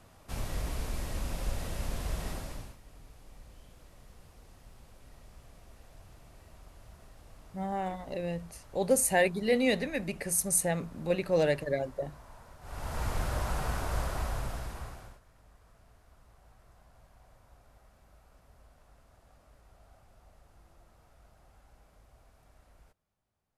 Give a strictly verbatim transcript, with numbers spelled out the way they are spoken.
Ha, evet. O da sergileniyor değil mi? Bir kısmı sembolik olarak herhalde.